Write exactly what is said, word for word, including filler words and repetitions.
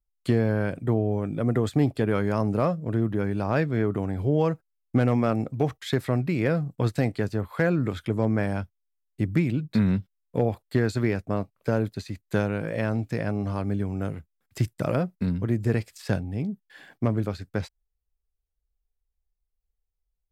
då, ja, men då sminkade jag ju andra och då gjorde jag ju live och jag gjorde ordning hår. Men om man bortser från det och så tänker jag att jag själv då skulle vara med i bild mm. och så vet man att där ute sitter en till en och en halv miljoner tittare mm. och det är direktsändning. Man vill vara sitt bästa.